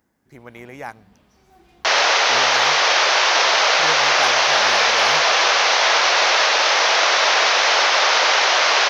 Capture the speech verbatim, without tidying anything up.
พิมพ์วันนี้หรือยังรู้ไหมเรื่องนี้กลายเป็นข่าวใหญ่ไปแล้ว